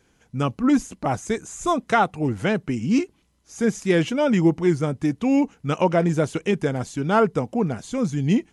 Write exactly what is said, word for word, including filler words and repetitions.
Dans plus passé cent quatre-vingts pays, ce siège nan li représente tout dans organisation internationale tant que Nations Unies,